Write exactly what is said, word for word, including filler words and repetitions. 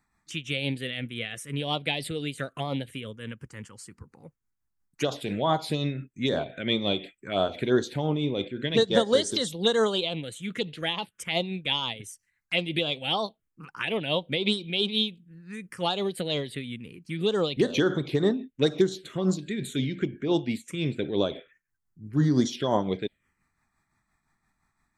T. James and M V S, and you'll have guys who at least are on the field in a potential Super Bowl. Justin Watson, yeah. I mean, like, uh, Kadarius Toney, like, you're going to get... The list like, is literally endless. You could draft ten guys, and you'd be like, well, I don't know. Maybe maybe Clyde Edwards-Helaire is who you need. You literally could. Yeah, Jerick McKinnon. Like, there's tons of dudes. So you could build these teams that were, like, really strong with it.